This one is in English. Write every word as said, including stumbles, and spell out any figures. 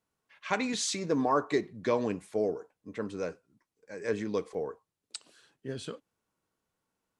How do you see the market going forward in terms of that as you look forward? Yeah, so